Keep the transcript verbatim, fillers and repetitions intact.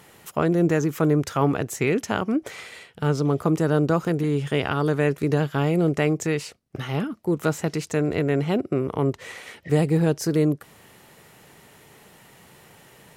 Freundin, der Sie von dem Traum erzählt haben. Also man kommt ja dann doch in die reale Welt wieder rein und denkt sich, naja, gut, was hätte ich denn in den Händen und wer gehört zu den